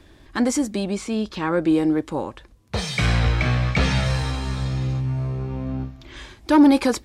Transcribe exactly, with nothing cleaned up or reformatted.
And this is B B C Caribbean Report. Dominica's